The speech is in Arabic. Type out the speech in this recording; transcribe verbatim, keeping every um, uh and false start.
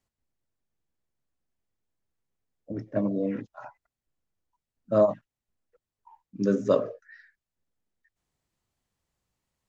والتمانين. اه، بالظبط.